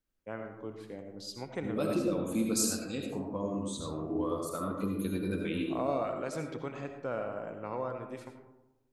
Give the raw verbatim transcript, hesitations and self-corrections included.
يعمل جولف يعني، بس ممكن نبقى دلوقتي بقوا فيه بس هتلاقيه في كومباوندز او في اماكن كده كده بعيد. اه لازم تكون حتة اللي هو نضيفة